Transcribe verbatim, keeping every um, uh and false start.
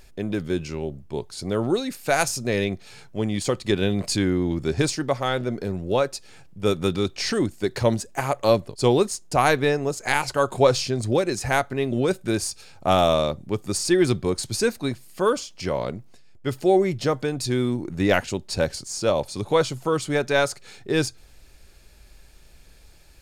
individual books. And they're really fascinating when you start to get into the history behind them and what the, the, the truth that comes out of them. So let's dive in. Let's ask our questions. What is happening with this, uh, with the series of books, specifically First John, before we jump into the actual text itself? So the question first we have to ask is,